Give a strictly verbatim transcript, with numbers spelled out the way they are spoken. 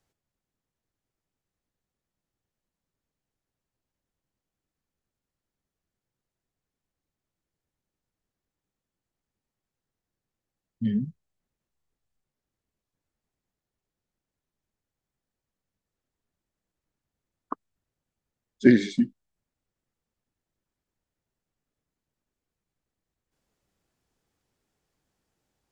Mm. Sí, sí, sí.